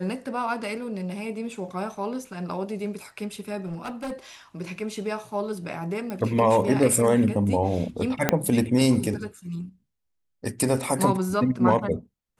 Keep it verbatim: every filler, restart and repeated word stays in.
النت بقى، وقعد قالوا ان النهايه دي مش واقعيه خالص، لان القواضي دي ما بيتحكمش فيها بمؤبد، وما بيتحكمش بيها خالص باعدام، ما طب ما بيتحكمش هو ايه بيها ده؟ اي حاجه من ثواني، الحاجات طب ما دي. هو يمكن اتحكم في الاتنين ياخدوا كده. ثلاث سنين. كده اتحكم ما هو في الاتنين بالظبط، ما احنا مؤبد.